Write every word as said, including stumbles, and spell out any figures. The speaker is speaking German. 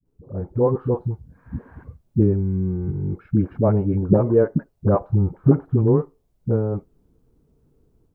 ein Tor geschossen. Im Spiel Spanien gegen Sambia gab es ein fünf zu null. Äh,